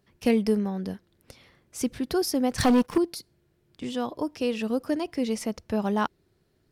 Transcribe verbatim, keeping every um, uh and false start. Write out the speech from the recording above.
qu'elle demande. C'est plutôt se mettre à l'écoute du genre « Ok, je reconnais que j'ai cette peur-là.